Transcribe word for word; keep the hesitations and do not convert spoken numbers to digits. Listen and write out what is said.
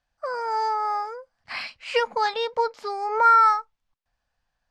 嗯，是火力不足吗？